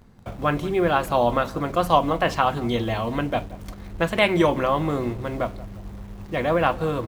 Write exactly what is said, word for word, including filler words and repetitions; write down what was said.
วันที่มีเวลาซ้อมอะคือมันก็ซ้อมตั้งแต่เช้าถึงเย็นแล้วมันแบบนักแสดงยมแล้วมึงมันแบบอยากได้เวลาเพิ่ม